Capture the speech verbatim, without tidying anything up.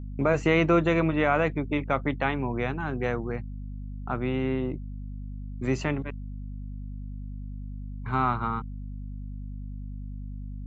बस यही दो जगह मुझे याद है, क्योंकि काफी टाइम हो गया ना गए हुए अभी रिसेंट में। हाँ हाँ।